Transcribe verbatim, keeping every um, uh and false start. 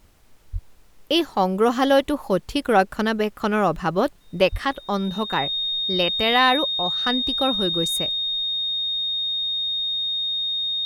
এই সংগ্ৰহালয়টো সঠিক ৰক্ষণাবেক্ষণৰ অভাৱত দেখাত অন্ধকাৰ, লেতেৰা আৰু অশান্তিকৰ হৈ গৈছে।